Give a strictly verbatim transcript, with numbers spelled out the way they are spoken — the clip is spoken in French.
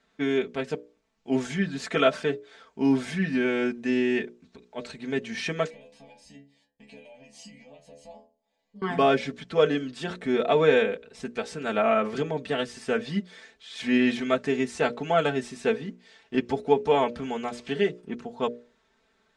que, par exemple, au vu de ce qu'elle a fait, au vu euh, des, entre guillemets, du chemin qu'elle a traversé et qu'elle a réussi grâce à ça, Ouais. bah, je vais plutôt aller me dire que, ah ouais, cette personne, elle a vraiment bien réussi sa vie. Je vais, je vais m'intéresser à comment elle a réussi sa vie et pourquoi pas un peu m'en inspirer. Et pourquoi